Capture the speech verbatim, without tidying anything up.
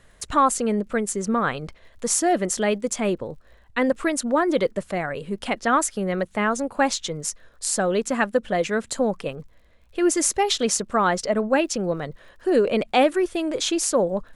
Passing in the prince's mind, the servants laid the table, and the prince wondered at the fairy who kept asking them a thousand questions solely to have the pleasure of talking. He was especially surprised at a waiting woman who, in everything that she saw,